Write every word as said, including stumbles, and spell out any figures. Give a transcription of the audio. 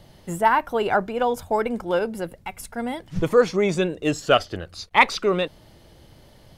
Exactly. Are beetles hoarding globes of excrement? The first reason is sustenance. Excrement